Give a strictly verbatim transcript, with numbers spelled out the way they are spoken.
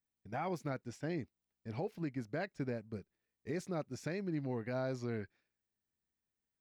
And now it's not the same. And hopefully it gets back to that, but it's not the same anymore, guys. Or